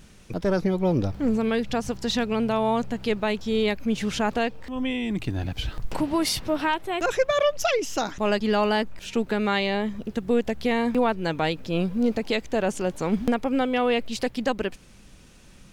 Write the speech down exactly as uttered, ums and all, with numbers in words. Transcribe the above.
A teraz nie ogląda. Za moich czasów to się oglądało takie bajki jak Misiu Szatek. Muminki najlepsze. Kubuś Puchatek. No chyba Roncajsa. Polek i Lolek, Pszczółkę Maję. I to były takie ładne bajki, nie takie jak teraz lecą. Na pewno miały jakiś taki dobry